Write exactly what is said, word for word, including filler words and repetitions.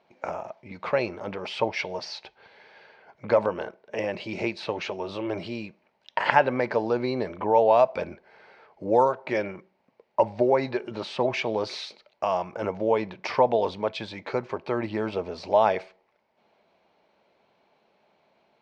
uh, Ukraine under a socialist government, and he hates socialism, and he had to make a living and grow up and work and avoid the socialists um, and avoid trouble as much as he could for thirty years of his life.